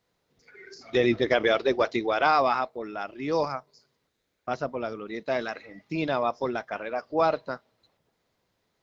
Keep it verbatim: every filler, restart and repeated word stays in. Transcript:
del intercambiador de Guatiguará, baja por La Rioja, pasa por la glorieta de la Argentina, va por la carrera cuarta,